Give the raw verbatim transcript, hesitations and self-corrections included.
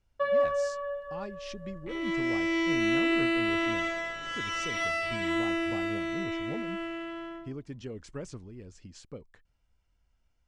Yes, I should be willing to like any number of Englishmen for the sake of being liked by one Englishwoman. He looked at Joe expressively as he spoke.